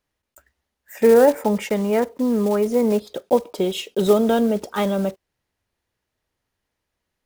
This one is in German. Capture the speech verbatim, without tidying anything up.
Früher funktionierten Mäuse nicht optisch, sondern mit einer